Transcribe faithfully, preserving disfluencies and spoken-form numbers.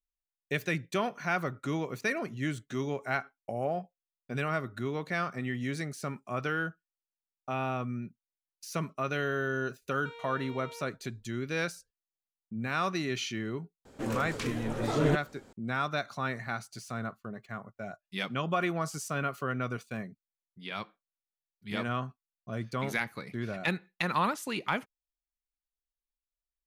if they don't have a Google, if they don't use Google at all, and they don't have a Google account, and you're using some other, um, some other third-party website to do this, now the issue, in my opinion, is you have to, now that client has to sign up for an account with that. Yep. Nobody wants to sign up for another thing. Yep. Yep. You know, like don't exactly do that. And and honestly, I've